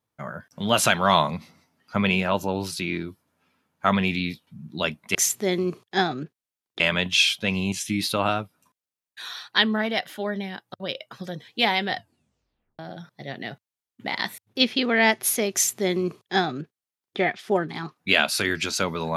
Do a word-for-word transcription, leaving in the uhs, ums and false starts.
power. Unless I'm wrong. How many health levels do you, how many do you, like, then, um, damage thingies do you still have? I'm right at four now. Oh, wait, hold on. Yeah, I'm at, uh, I don't know, math. If you were at six, then, um, you're at four now. Yeah, so you're just over the line.